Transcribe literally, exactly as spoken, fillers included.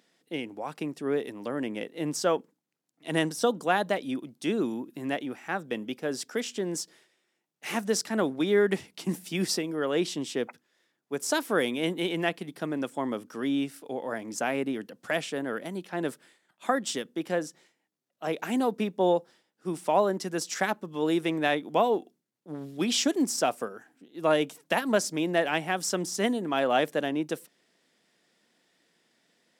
in walking through it and learning it. And so, and I'm so glad that you do and that you have been, because Christians have this kind of weird, confusing relationship with suffering. And, and that could come in the form of grief or, or anxiety or depression or any kind of hardship, because like, I know people who fall into this trap of believing that, well, we shouldn't suffer. Like, that must mean that I have some sin in my life that I need to